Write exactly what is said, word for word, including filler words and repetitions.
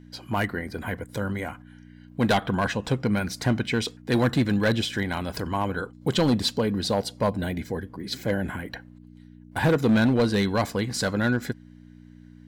migraines, and hypothermia. When Doctor Marshall took the men's temperatures, they weren't even registering on the thermometer, which only displayed results above ninety-four degrees Fahrenheit. Ahead of the men was a roughly seven hundred fifty